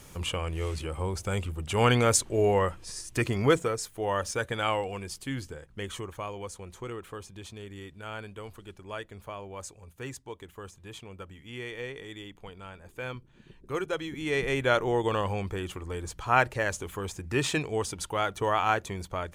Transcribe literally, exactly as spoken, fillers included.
I'm Sean Yoes, your host. Thank you for joining us or sticking with us for our second hour on this Tuesday. Make sure to follow us on Twitter at First Edition eighty-eight point nine, and don't forget to like and follow us on Facebook at First Edition on W E A A eighty-eight point nine F M. Go to W E A A dot org on our homepage for the latest podcast of First Edition, or subscribe to our iTunes podcast